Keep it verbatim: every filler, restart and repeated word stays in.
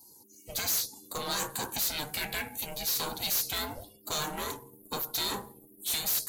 This comarca is located in the southeastern corner of the Basque